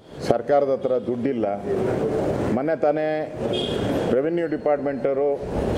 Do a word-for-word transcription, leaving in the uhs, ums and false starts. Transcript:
ಸರ್ಕಾರದ ಹತ್ರ ದುಡ್ಡಿಲ್ಲ. ಮೊನ್ನೆ ತಾನೇ ರೆವಿನ್ಯೂ ಡಿಪಾರ್ಟ್ಮೆಂಟರು